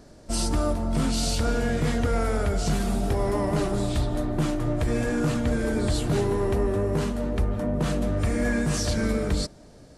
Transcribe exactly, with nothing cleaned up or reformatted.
It's not the same as it was in this world. It's just